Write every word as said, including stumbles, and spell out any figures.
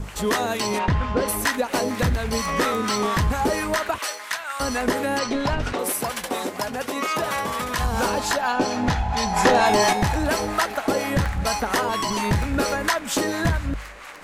شوية بس ده عندنا بالدنيا. ايوه بحبها انا من اجلها خصمت البنات التانية. بعشقها انك تتزايد لما تعيط بتعادني ما بنامش الا